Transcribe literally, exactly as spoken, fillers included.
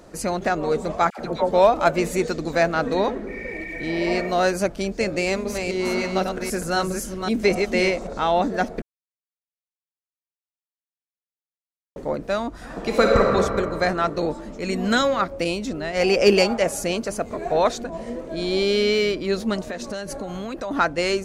Ontem à noite, no Parque do Cocó, a visita do governador, e nós aqui entendemos que nós precisamos inverter a ordem das Então, o que foi proposto pelo governador, ele não atende, né? ele, ele é indecente, essa proposta, e, e os manifestantes, com muita honradez,